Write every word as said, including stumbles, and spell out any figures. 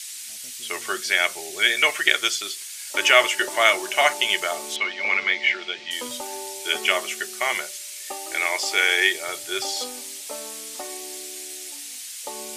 So for example, and don't forget this is a JavaScript file we're talking about, so you want to make sure that you use the JavaScript comments. And I'll say uh, this